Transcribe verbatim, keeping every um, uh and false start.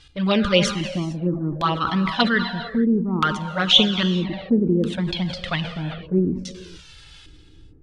In one place we saw the river of lava uncovered for thirty rods and rushing down the declivity of from ten to twenty-five degrees.